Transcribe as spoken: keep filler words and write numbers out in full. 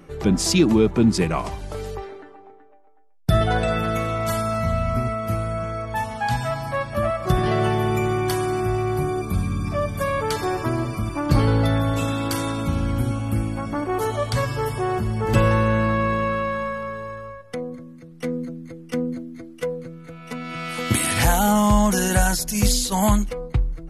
punt co punt za. Die son